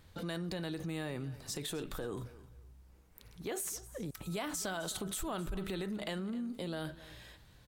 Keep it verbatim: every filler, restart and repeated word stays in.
Den anden, den er lidt mere øh, seksuelt præget. Yes. Ja, så strukturen på det bliver lidt en anden, eller